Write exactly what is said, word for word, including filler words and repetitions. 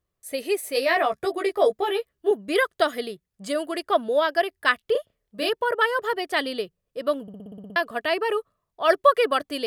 ସେହି ସେୟାର୍ ଅଟୋଗୁଡ଼ିକ ଉପରେ ମୁଁ ବିରକ୍ତ ହେଲି ଯେଉଁଗୁଡ଼ିକ ମୋ ଆଗରେ କାଟି ବେପର୍ବାୟ ଭାବେ ଚାଲିଲେ ଏବଂ ଘଟାଇବାରୁ ଅଳ୍ପକେ ବର୍ତ୍ତିଲେ।